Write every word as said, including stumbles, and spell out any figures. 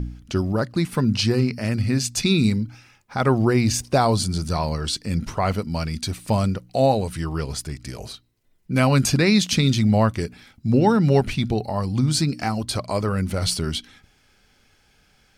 directly from Jay and his team how to raise thousands of dollars in private money to fund all of your real estate deals. Now, in today's changing market, more and more people are losing out to other investors